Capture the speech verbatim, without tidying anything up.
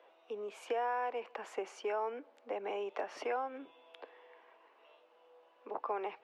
iniciar esta sesión de meditación, busca un espacio